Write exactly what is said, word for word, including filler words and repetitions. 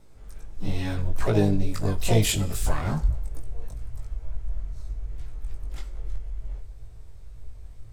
And we'll put in the location of the file.